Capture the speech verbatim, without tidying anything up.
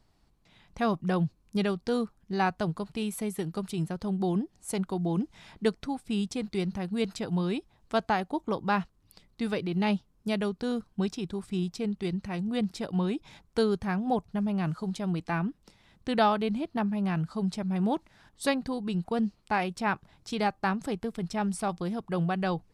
Theo hợp đồng, nhà đầu tư là Tổng Công ty Xây dựng Công trình Giao thông bốn, Senco bốn, được thu phí trên tuyến Thái Nguyên - Chợ Mới và tại quốc lộ ba. Tuy vậy đến nay, nhà đầu tư mới chỉ thu phí trên tuyến Thái Nguyên - Chợ Mới từ tháng một năm hai nghìn không trăm mười tám. Từ đó đến hết năm hai nghìn không trăm hai mươi mốt, doanh thu bình quân tại trạm chỉ đạt tám phẩy bốn phần trăm so với hợp đồng ban đầu.